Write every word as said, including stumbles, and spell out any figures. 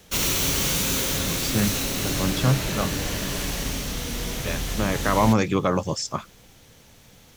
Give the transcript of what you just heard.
Sí, ¿la concha? No. Bien, nos acabamos de equivocar los dos. Ah.